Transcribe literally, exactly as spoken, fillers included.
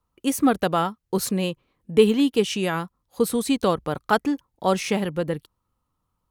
اس مرتبہ اس نے دہلی کے شیعہ خصوصی طور پر قتل اور شہر بدر